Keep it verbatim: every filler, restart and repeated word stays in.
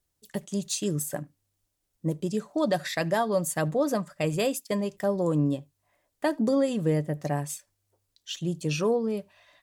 отличился. На переходах шагал он с обозом в хозяйственной колонне. Так было и в этот раз. Шли тяжелые,